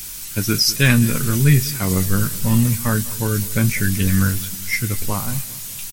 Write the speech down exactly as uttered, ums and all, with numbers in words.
As it stands at release, however, only hardcore adventure gamers should apply.